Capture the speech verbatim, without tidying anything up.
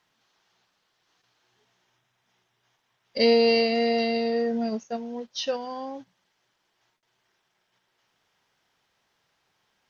Eh, me gusta mucho